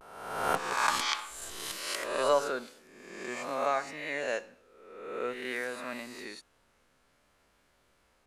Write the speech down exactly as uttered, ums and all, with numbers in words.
There's also a box in here that uh, here went into.